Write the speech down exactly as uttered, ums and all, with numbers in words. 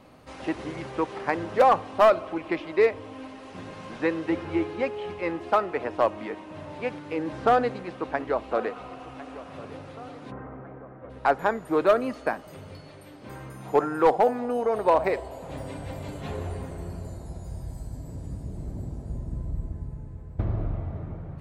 که دویست و پنجاه سال طول کشیده زندگی یک انسان به حساب بیارید. یک انسان دویست و پنجاه ساله از هم جدا نیستن، کلهم نور واحد.